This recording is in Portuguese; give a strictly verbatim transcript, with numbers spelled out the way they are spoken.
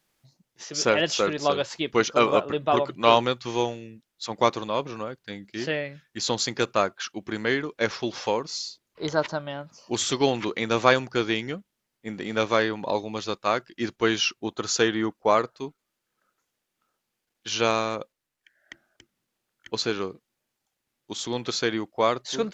Certo, era destruído certo, logo certo. a seguir. Pois, porque, a, a, porque normalmente vão. São quatro nobres, não é? Que têm que ir. Sim. E são cinco ataques. O primeiro é full force. Exatamente. O segundo ainda vai um bocadinho. Ainda, ainda vai um, algumas de ataque. E depois o terceiro e o quarto. Já. Ou seja, o segundo, terceiro e o quarto. O segundo,